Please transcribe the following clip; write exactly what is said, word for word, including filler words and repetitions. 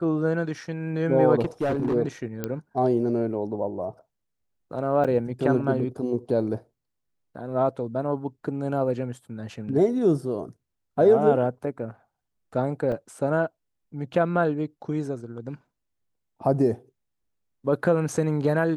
sıkıldığını düşündüğüm bir Doğru. vakit geldiğini Katılıyorum. düşünüyorum. Aynen öyle oldu vallahi. Sana var ya Bıkkınlık bir mükemmel bir... bıkkınlık geldi. Sen rahat ol. Ben o bıkkınlığını alacağım üstünden şimdi. Ne diyorsun? Aa, Hayırdır? rahatta kal. Kanka sana mükemmel bir quiz hazırladım. Hadi. Bakalım senin genel